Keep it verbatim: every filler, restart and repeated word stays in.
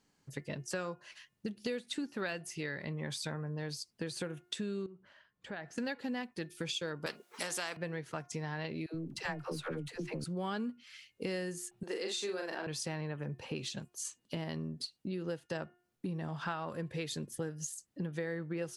significant. So th- there's two threads here in your sermon. There's there's sort of two tracks, and they're connected for sure. But as I've been reflecting on it, you tackle sort of two things. One is the issue and the understanding of impatience. And you lift up, you know, how impatience lives in a very real